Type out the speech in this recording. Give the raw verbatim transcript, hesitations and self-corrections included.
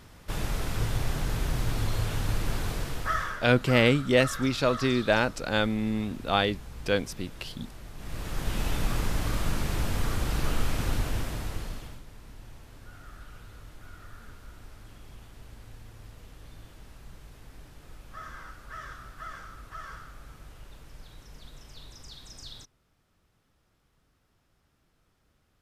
Okay, yes, we shall do that. Um, I don't speak...